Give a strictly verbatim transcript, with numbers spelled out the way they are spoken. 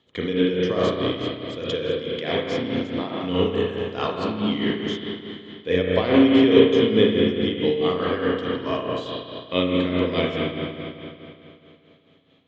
Committed atrocities, such as the galaxy has not known in a thousand years. They have finally killed too many of the people our heritage loves. Uncompromising